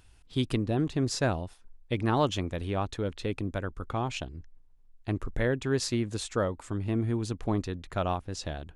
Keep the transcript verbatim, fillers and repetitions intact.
He condemned himself, acknowledging that he ought to have taken better precaution, and prepared to receive the stroke from him who was appointed to cut off his head.